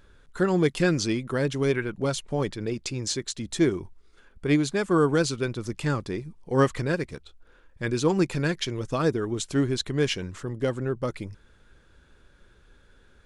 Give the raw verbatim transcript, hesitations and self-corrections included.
Colonel Mackenzie graduated at West Point in eighteen sixty-two, but he was never a resident of the county or of Connecticut, and his only connection with either was through his commission from Governor Buckingham.